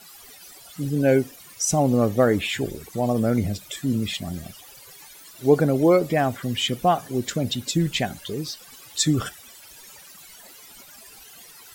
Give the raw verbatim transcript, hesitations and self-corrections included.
even though some of them are very short. One of them only has two Mishnayot. We're going to work down from Shabbat with twenty-two chapters to